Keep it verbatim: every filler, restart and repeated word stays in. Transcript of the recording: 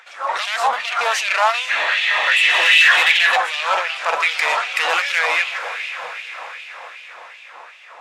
Es un partido cerrado, parece que tiene grandes jugadores, un partido que, que ya lo preveíamos.